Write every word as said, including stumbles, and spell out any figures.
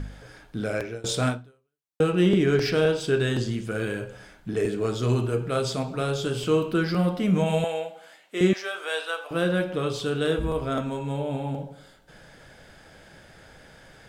La jacinthe chasse les hivers, les oiseaux de place en place sautent gentiment, et je vais après la classe les voir un moment.